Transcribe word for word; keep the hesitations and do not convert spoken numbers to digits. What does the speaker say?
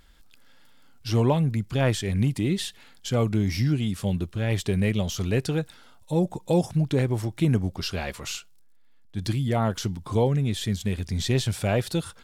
Zolang die prijs er niet is, zou de jury van de Prijs der Nederlandse Letteren ook oog moeten hebben voor kinderboekenschrijvers. De driejaarlijkse bekroning is sinds negentien zesenvijftig